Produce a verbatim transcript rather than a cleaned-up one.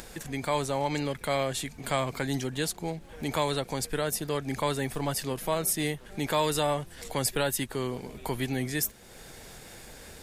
Din cauza oamenilor ca și ca Călin Georgescu, din cauza conspirațiilor, din cauza informațiilor false, din cauza conspirației că COVID nu există.